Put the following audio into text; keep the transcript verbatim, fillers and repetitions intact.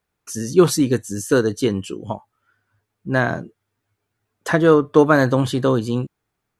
紫又是一个紫色的建筑齁，那它就多半的东西都已经